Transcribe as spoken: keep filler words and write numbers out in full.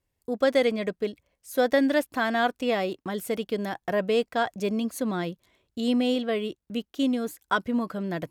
ഉപതെരഞ്ഞെടുപ്പിൽ സ്വതന്ത്ര സ്ഥാനാർത്ഥിയായി മത്സരിക്കുന്ന റെബേക്ക ജെന്നിംഗ്സുമായി ഇമെയിൽ വഴി വിക്കിന്യൂസ് അഭിമുഖം നടത്തി.